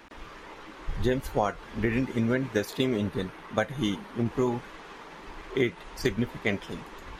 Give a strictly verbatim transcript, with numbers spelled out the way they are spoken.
James Watt didn't invent the steam engine, but he improved it significantly.